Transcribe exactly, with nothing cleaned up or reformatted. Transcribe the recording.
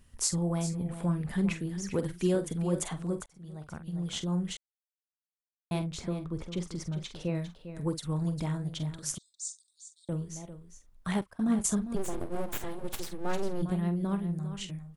So when in foreign countries, where the fields and woods have looked to me like our English longshoremen, and tilled with just as much care, the woods rolling down the gentle slopes, I have come on something by the roadside which is reminding me that I am not in Longshore.